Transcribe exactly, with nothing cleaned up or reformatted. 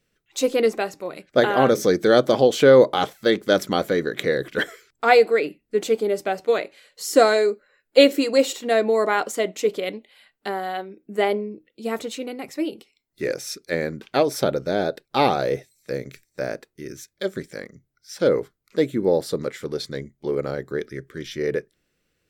Chicken is best boy. Like, um, honestly, throughout the whole show, I think that's my favorite character. I agree. The chicken is best boy. So, if you wish to know more about said chicken, um, then you have to tune in next week. Yes, and outside of that, I think that is everything. So, thank you all so much for listening. Blue and I greatly appreciate it.